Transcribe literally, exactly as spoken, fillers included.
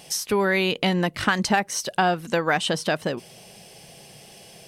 story in the context of the Russia stuff that